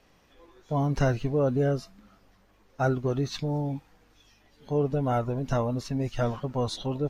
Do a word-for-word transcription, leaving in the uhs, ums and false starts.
با آن ترکیب عالی از الگوریتم و خرد مردمی توانستیم یک حلقه بازخورد